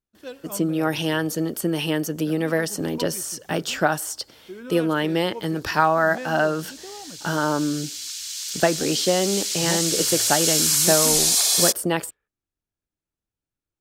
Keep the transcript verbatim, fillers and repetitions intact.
It's in your hands, and it's in the hands of the universe. And I just, I trust the alignment and the power of um, vibration, and it's exciting. So what's next?